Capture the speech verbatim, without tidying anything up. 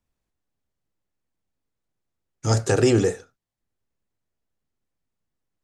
No, es terrible.